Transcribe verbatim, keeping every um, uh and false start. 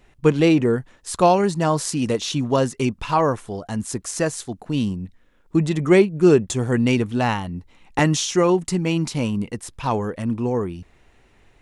But later, scholars now see that she was a powerful and successful queen who did great good to her native land and strove to maintain its power and glory.